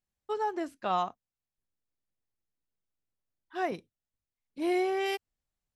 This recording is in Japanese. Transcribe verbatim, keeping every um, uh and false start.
そうなんですか？はい。ええ